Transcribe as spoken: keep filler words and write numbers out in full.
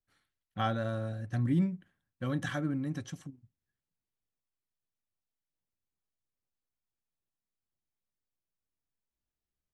على تمرين لو انت حابب ان انت تشوفه.